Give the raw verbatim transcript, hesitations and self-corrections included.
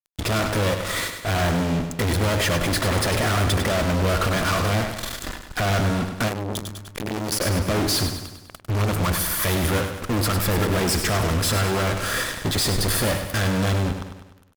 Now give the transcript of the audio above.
He can't do it um, in his workshop. He's got to take it out into the garden and work on it out there. Um, and canoes and boats are one of my favourite, all-time favourite ways of travelling, so uh, it just seemed to fit. And um,